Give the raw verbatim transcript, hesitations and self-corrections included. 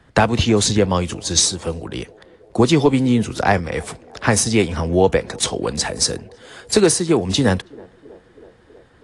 W T O 世界贸易组织四分五裂，国际货币基金组织 I M F 和世界银行 World Bank 丑闻缠身。这个世界我们竟然